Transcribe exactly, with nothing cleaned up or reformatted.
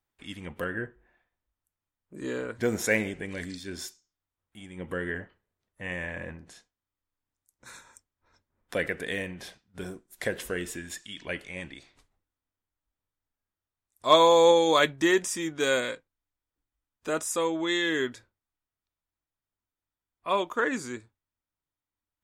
eating a burger. Yeah. Doesn't say anything, like he's just eating a burger. And like at the end, the catchphrase is "Eat like Andy." Oh, I did see that. That's so weird. Oh, crazy.